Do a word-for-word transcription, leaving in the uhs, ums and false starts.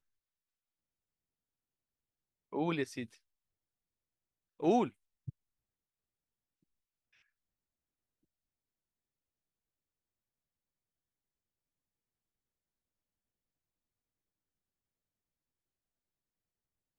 قول يا سيدي. قول.